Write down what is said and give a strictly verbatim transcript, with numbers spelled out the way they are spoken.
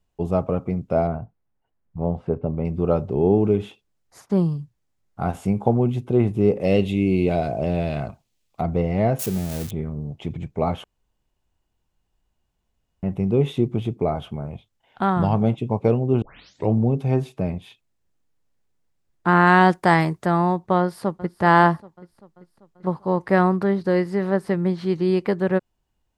usar para pintar vão ser também duradouras. Sim. Assim como o de três D é de a- é, A B S, né? É de um tipo de plástico. Né, tem dois tipos de plástico, mas Ah. normalmente qualquer um dos dois são muito resistentes. Ah, tá. Então eu posso optar por qualquer um dos dois e você me diria que a durabilidade.